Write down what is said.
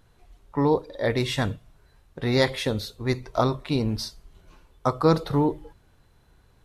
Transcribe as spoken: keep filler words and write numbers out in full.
Co-addition reactions with alkenes occur through